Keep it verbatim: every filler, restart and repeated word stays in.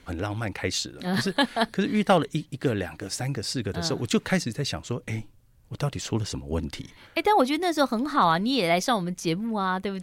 很浪漫开始了。可是可是遇到了一一个两个三个四个的时候，我就开始在想说，哎，我到底出了什么问题？哎，但我觉得那时候很好啊，你也来上我们节目啊，对不